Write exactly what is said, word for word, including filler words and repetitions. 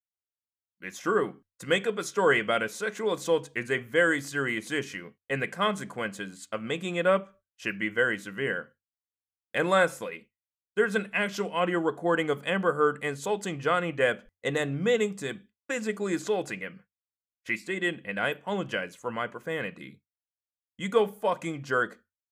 It's true. To make up a story about a sexual assault is a very serious issue, and the consequences of making it up should be very severe. And lastly, there's an actual audio recording of Amber Heard insulting Johnny Depp and admitting to physically assaulting him. She stated, and I apologize for my profanity. You go fucking jerk.